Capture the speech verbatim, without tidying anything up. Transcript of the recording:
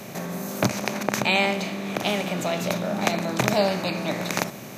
And Anakin's lightsaber. I am a really big nerd.